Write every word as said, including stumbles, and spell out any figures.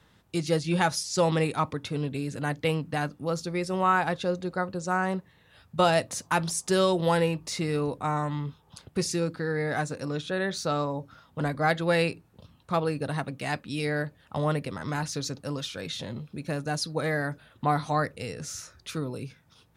it's just you have so many opportunities. And I think that was the reason why I chose to do graphic design. But I'm still wanting to um, pursue a career as an illustrator. So when I graduate, probably going to have a gap year. I want to get my master's in illustration because that's where my heart is, truly.